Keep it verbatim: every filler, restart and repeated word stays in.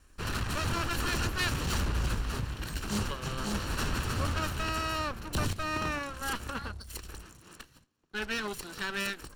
这边五指下面